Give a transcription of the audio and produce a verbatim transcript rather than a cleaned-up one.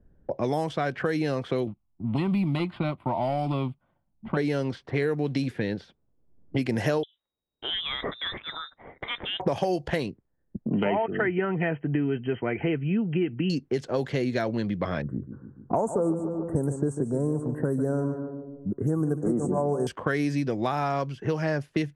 alongside Trae Young. So Wemby makes up for all of Trae Young's terrible defense. He can help the whole paint. Basically. All Trae Young has to do is just like, hey, if you get beat, it's okay. You got Wemby behind you. Also, ten assists a game from Trae Young. Him in the pick and roll is crazy. The lobs, he'll have fifty